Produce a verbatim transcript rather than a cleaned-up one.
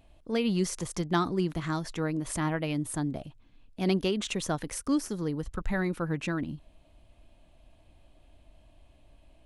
Lady Eustace did not leave the house during the Saturday and Sunday, and engaged herself exclusively with preparing for her journey.